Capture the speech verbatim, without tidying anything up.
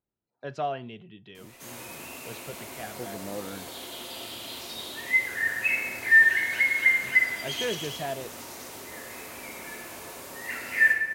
That's all I needed to do. Was put the cap back. The motor. I should have just had it